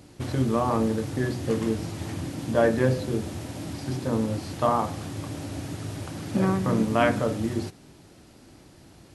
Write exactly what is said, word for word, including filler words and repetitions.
Too long, it appears that his digestive system is stopped no. from lack of use.